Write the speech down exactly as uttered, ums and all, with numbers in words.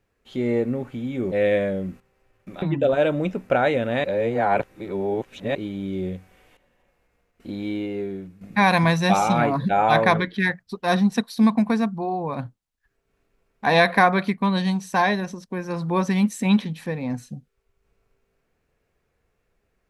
que no Rio, é, a vida lá era muito praia, né? É, e ar, eu, né? E, e Cara, mas é assim, bar e ó. Acaba tal. que a, a gente se acostuma com coisa boa. Aí acaba que quando a gente sai dessas coisas boas, a gente sente a diferença.